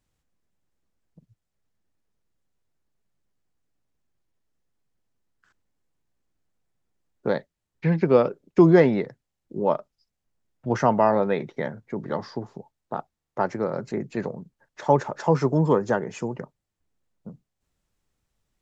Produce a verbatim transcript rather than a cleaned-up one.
对，其实这个就愿意我不上班的那一天就比较舒服，把把这个这这种超超超时工作的假给休掉。嗯。